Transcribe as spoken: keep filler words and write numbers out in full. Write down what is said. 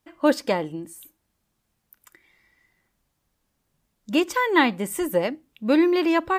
Hoş geldiniz. Geçenlerde size bölümleri yaparken